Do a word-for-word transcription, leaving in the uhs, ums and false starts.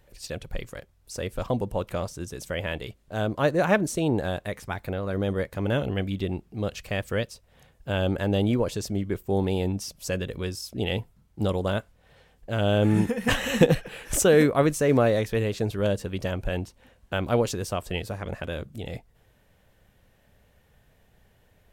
because you don't have to pay for it. So for humble podcasters, it's very handy. Um, I, I haven't seen uh, Ex Machina. I remember it coming out, and I remember you didn't much care for it. Um, and then you watched this movie before me and said that it was, you know, not all that. Um, so I would say my expectations were relatively dampened. Um, I watched it this afternoon, so I haven't had a, you know,